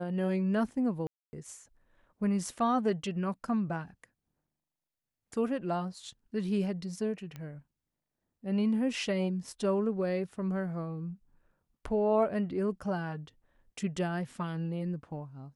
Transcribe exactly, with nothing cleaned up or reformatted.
knowing nothing of all this, when his father did not come back, thought at last that he had deserted her, and in her shame stole away from her home, poor and ill-clad, to die finally in the poorhouse.